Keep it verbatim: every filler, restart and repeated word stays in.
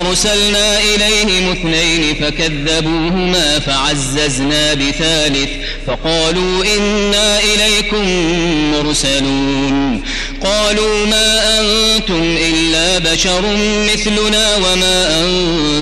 أرسلنا إليهم اثنين فكذبوهما فعززنا بثالث فقالوا إنا إليكم مرسلون قالوا ما أنتم إلا بشر مثلنا وما أنتم